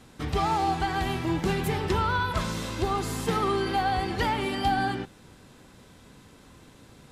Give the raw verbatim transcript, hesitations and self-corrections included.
我败不会天空，我输了累了。